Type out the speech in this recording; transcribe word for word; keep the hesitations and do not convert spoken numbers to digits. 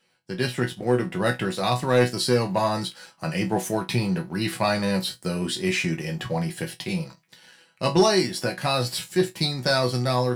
The district's board of directors authorized the sale of bonds on April fourteenth to refinance those issued in twenty fifteen. A blaze that caused fifteen thousand dollars